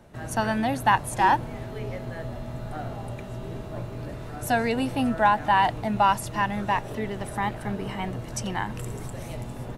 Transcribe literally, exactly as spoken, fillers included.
So then there's that step. So reliefing brought that embossed pattern back through to the front from behind the patina.